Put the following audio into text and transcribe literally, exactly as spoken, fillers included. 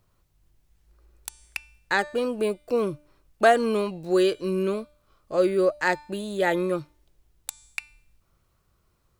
Akpengbin-kun kpenu-bue-nnu oyo akpi-yanyo.